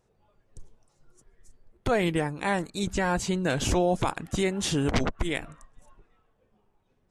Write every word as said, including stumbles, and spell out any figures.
对两岸一家亲的说法坚持不变